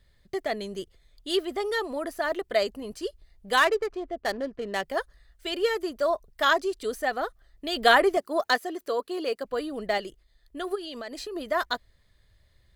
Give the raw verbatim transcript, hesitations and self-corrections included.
తన్నింది. ఈ విధంగా మూడుసార్లు ప్రయత్నించి, గాడిదచేత తన్నులు తిన్నాక, ఫిర్యాదితో కాజీ చూశావా, నీ గాడిదకు అసలు తోకే లేకపోయి ఉండాలి, నువ్వు ఈ మనిషిమీద